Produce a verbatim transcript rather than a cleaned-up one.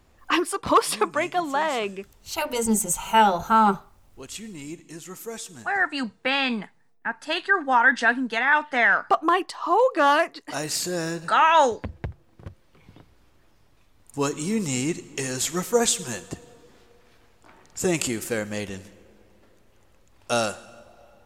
I'm supposed to break a leg. Show business is hell, huh? What you need is refreshment. Where have you been? Now take your water jug and get out there. But my toga... I said... Go! What you need is refreshment. Thank you, fair maiden. Uh,